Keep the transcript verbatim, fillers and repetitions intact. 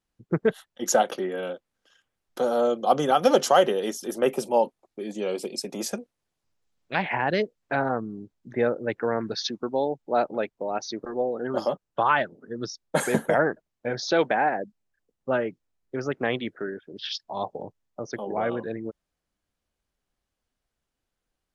Exactly. Yeah. But um, I mean, I've never tried it. Is is Maker's Mark? Is you know, is it is it decent? I had it um the like around the Super Bowl, la- like the last Super Bowl, and it was Uh-huh. vile. It was it burnt. It was so bad. Like it was like ninety proof. It was just awful. I was like, Oh why would wow. anyone